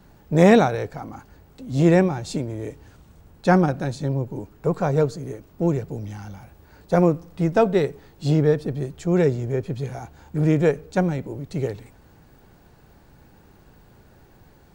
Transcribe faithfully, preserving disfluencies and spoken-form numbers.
နဲလာတဲ့အခါမှာရေထဲမှာရှိနေတဲ့ကျမ်းမာတန်ရှင်းမှုကိုဒုက္ခရောက်စေတဲ့ပိုးတွေပုံများလာတယ်။ကျမ်းမို့ဒီတောက်တဲ့ရေပဲဖြစ်ဖြစ်ချိုးတဲ့ရေပဲဖြစ်ဖြစ်ဟာလူတွေအတွက်ကျမ်းမာရေးပို့ပြီးထိခိုက်လိမ့်